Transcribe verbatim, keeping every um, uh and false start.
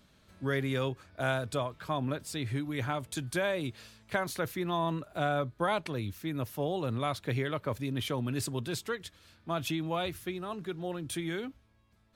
radio dot com. Uh, Let's see who we have today. Councillor Fionn uh, Bradley, Fianna Fáil and Lasca Hirlock of the Inishowen Municipal District. Majin Way, Fionn, good morning to you.